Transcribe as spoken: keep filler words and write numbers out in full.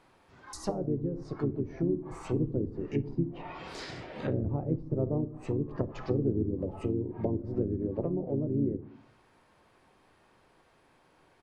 Sadece sıkıntı şu, soru sayısı eksik. Ee, ha ekstradan soru kitapçıkları da veriyorlar, soru bankası da veriyorlar ama onlar yine